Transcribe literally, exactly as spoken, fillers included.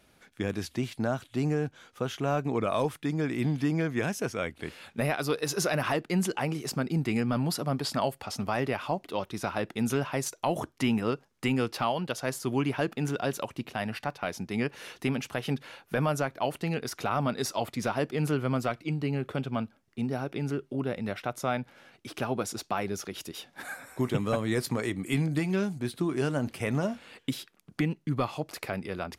Wie hat es dich nach Dingel verschlagen oder auf Dingel, in Dingel? Wie heißt das eigentlich? Naja, also es ist eine Halbinsel, eigentlich ist man in Dingel, man muss aber ein bisschen aufpassen, weil der Hauptort dieser Halbinsel heißt auch Dingel, Dingeltown, das heißt sowohl die Halbinsel als auch die kleine Stadt heißen Dingel. Dementsprechend, wenn man sagt auf Dingel, ist klar, man ist auf dieser Halbinsel. Wenn man sagt in Dingel, könnte man in der Halbinsel oder in der Stadt sein. Ich glaube, es ist beides richtig. Gut, dann waren wir jetzt mal eben in Dingel. Bist du Irland-Kenner? Ich bin überhaupt kein Irland-Kenner.